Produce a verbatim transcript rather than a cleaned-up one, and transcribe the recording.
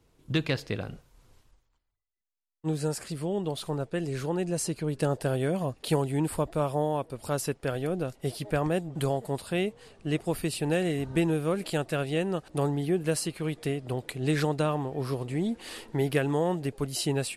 de Castellane. Nous inscrivons dans ce qu'on appelle les journées de la sécurité intérieure, qui ont lieu une fois par an à peu près à cette période, et qui permettent de rencontrer les professionnels et les bénévoles qui interviennent dans le milieu de la sécurité. Donc les gendarmes aujourd'hui, mais également des policiers nationaux.